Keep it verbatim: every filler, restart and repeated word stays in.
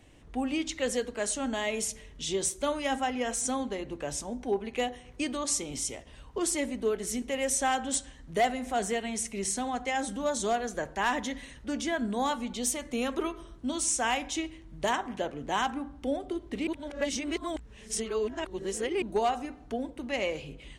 políticas educacionais, gestão e avaliação da educação pública e docência. Os servidores interessados devem fazer a inscrição até às duas horas da tarde do dia nove de setembro no site w w w ponto tribunal regime ponto gov ponto b r.